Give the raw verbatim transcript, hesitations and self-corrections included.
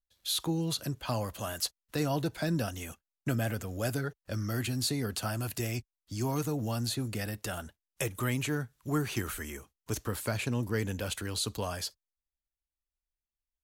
Schools and power plants, they all depend on you. No matter the weather, emergency, or time of day, you're the ones who get it done. At Grainger, we're here for you with professional-grade industrial supplies.